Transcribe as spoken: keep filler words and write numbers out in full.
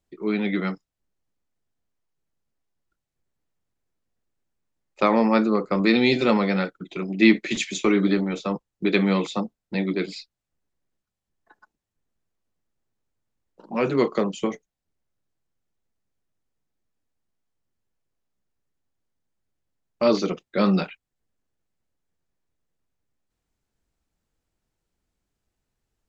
oyunu gibi. Tamam hadi bakalım. Benim iyidir ama genel kültürüm. Deyip hiçbir soruyu bilemiyorsam, bilemiyor olsam ne güleriz. Hadi bakalım sor. Hazırım. Gönder.